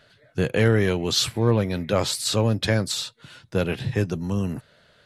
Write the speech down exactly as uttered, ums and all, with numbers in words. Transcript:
The area was swirling in dust so intense that it hid the moon.